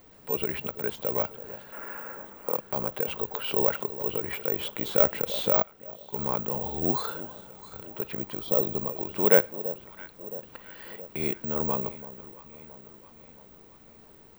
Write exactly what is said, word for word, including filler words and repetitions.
pozorišna predstava amatérskog slovačkog pozorišta iz Kisača sa komadom Huch. To će biti u sali Doma kulture. I normalno